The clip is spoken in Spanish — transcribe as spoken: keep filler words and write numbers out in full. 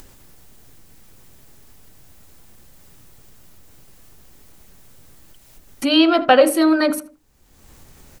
Sí, me parece una